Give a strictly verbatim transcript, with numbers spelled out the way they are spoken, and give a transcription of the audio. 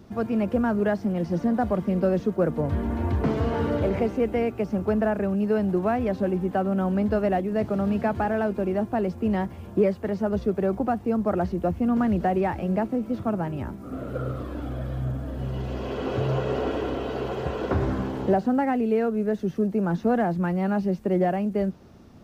Tiene quemaduras en el sesenta por ciento de su cuerpo. El G siete, que se encuentra reunido en Dubái, ha solicitado un aumento de la ayuda económica para la autoridad palestina y ha expresado su preocupación por la situación humanitaria en Gaza y Cisjordania. La sonda Galileo vive sus últimas horas. Mañana se estrellará intensamente